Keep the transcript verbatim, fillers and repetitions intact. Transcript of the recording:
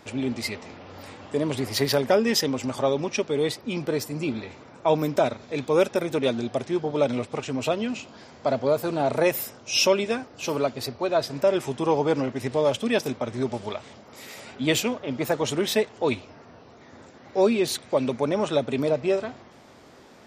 dos mil veintisiete. Tenemos dieciséis alcaldes, hemos mejorado mucho, pero es imprescindible aumentar el poder territorial del Partido Popular en los próximos años para poder hacer una red sólida sobre la que se pueda asentar el futuro gobierno del Principado de Asturias del Partido Popular. Y eso empieza a construirse hoy. Hoy es cuando ponemos la primera piedra